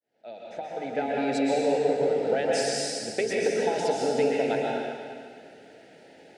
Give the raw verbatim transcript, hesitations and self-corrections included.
Uh, property values, rents, basically the cost of living from a